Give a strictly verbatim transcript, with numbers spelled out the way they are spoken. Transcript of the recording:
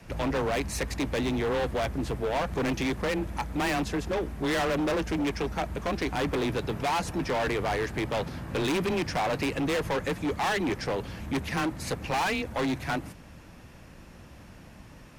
underwrite sixty billion euro of weapons of war going into Ukraine? My answer is no. We are a military neutral country. I believe that the vast majority of Irish people believe in neutrality, and therefore if you are neutral, you can't supply or you can't